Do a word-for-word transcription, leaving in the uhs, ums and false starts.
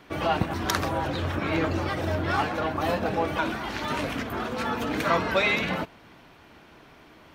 Sampai